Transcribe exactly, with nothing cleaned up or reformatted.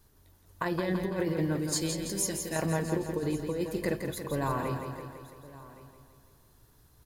Agli albori del Novecento si afferma il gruppo dei Poeti Crepuscolari.